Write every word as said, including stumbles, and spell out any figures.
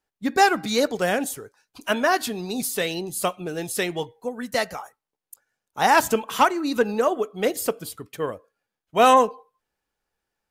you better be able to answer it. Imagine me saying something and then saying, well, go read that guy. I asked him, how do you even know what makes up the Scriptura? Well,